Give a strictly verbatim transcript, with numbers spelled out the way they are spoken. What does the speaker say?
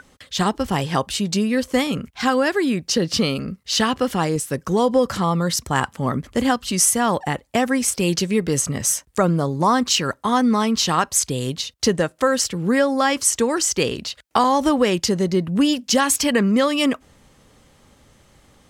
Shopify helps you do your thing, however you cha-ching. Shopify is the global commerce platform that helps you sell at every stage of your business. From the launch your online shop stage to the first real-life store stage, all the way to the did we just hit a million...